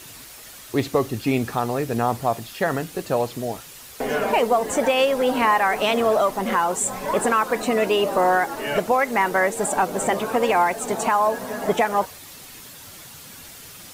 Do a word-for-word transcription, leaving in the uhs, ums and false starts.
We spoke to Gene Connolly, the nonprofit's chairman, to tell us more. Okay, well, today we had our annual open house. It's an opportunity for the board members of the Center for the Arts to tell the general